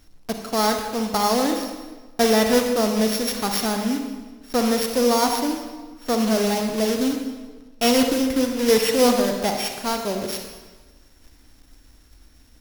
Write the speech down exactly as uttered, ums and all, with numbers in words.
a card from Bowers, a letter from Missus Hassan, from Mister Lawson, from her landlady, anything to reassure her that Chicago was